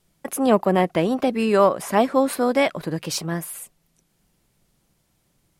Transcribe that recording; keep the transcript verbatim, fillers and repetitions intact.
がつに行ったインタビューを再放送でお届けします。